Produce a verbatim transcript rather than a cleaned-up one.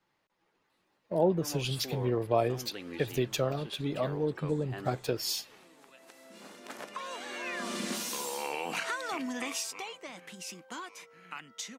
All decisions can be revised if they turn out to be unworkable in practice. Oh, how long will they stay there, P C Bot? Until